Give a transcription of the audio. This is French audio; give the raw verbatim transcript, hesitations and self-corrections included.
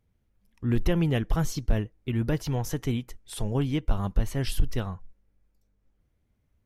Le terminal principal et le bâtiment satellite sont reliés par un passage souterrain.